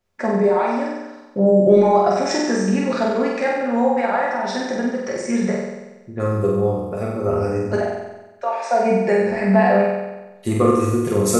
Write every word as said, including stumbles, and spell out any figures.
كان بيعيط و... وما وقفوش التسجيل وخلوه يكمل وهو بيعيط علشان تبان بالتأثير ده. جامدة موت، بحب الأغاني دي. لا، تحفة جدا، بحبها قوي. في برضه تتر وصل